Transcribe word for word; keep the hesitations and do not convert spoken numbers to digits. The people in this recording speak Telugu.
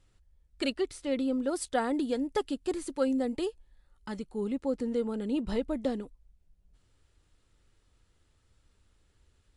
క్రికెట్ స్టేడియంలో స్టాండ్ ఎంత కిక్కిరిసిపోయిందంటే, అది కూలిపోతుందేమోనని భయపడ్డాను.